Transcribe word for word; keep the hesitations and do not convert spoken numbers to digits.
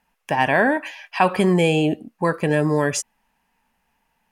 better? How can they work in a more